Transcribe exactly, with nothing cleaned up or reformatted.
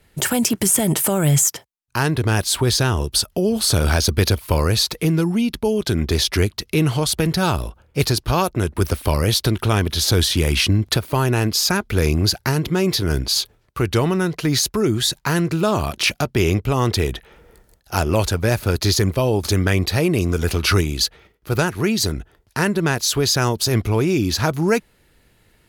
twenty percent forest. Andermatt Swiss Alps also has a bit of forest in the Riedborden district in Hospental. It has partnered with the Forest and Climate Association to finance saplings and maintenance. Predominantly spruce and larch are being planted. A lot of effort is involved in maintaining the little trees. For that reason, Andermatt Swiss Alps employees have regularly